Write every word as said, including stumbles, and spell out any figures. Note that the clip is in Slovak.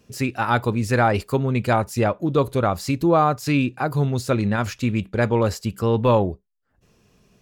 a ako vyzerá ich komunikácia u doktora v situácii, ak ho museli navštíviť pre bolesti kĺbov.